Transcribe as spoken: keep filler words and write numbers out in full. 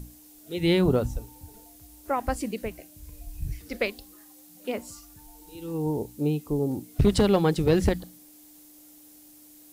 మీది ఏ ఊరు అసలు? ప్రాపర్ సిద్దిపేట. సిద్దిపేట. ఎస్. మీరు మీకు ఫ్యూచర్లో మంచి వెల్ సెట్